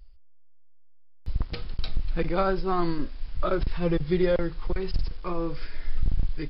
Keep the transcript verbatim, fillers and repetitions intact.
Hey guys, um, I've had a video request of the